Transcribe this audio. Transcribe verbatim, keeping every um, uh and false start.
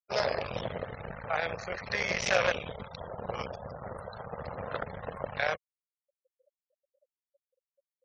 I am fifty-seven.